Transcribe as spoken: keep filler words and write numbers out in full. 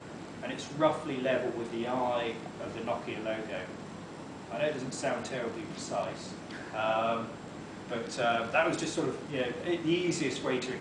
and it's roughly level with the eye of the Nokia logo. I know it doesn't sound terribly precise, um, but uh, that was just sort of, you know, the easiest way to